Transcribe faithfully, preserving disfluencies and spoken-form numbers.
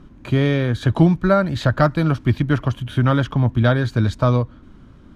que se cumplan y se acaten los principios constitucionales como pilares del Estado